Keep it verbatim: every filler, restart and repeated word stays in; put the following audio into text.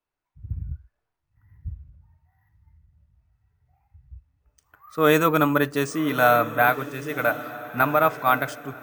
so ఏదో ఒక number ఇచ్చేసి ఇలా బ్యాక్ వచ్చేసి ఇక్కడ నెంబర్ ఆఫ్ కాంటాక్ట్స్ టు